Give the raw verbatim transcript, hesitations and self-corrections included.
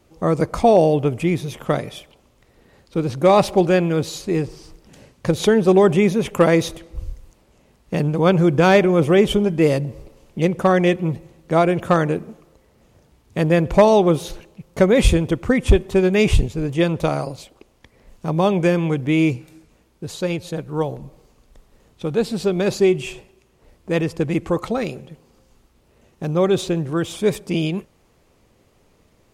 are the called of Jesus Christ. So this gospel then was, is, concerns the Lord Jesus Christ and the one who died and was raised from the dead, incarnate and God incarnate. And then Paul was commissioned to preach it to the nations, to the Gentiles. Among them would be the saints at Rome. So this is a message that is to be proclaimed. And notice in verse fifteen,